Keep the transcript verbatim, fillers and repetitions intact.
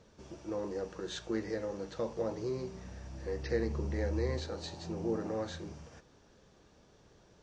Normally I put a squid head on the top one here and a tentacle down there, so it sits in the water nice and